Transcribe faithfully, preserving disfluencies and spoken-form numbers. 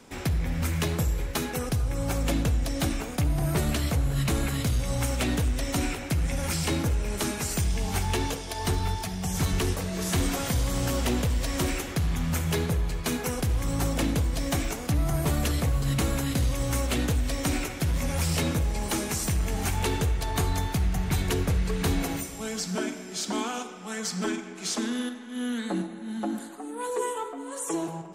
Make you smile, always make you smile.